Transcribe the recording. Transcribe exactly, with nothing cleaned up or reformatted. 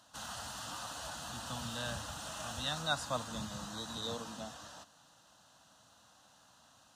Ditonglah. Apa yang aspal punya ni? Jadi orang dah.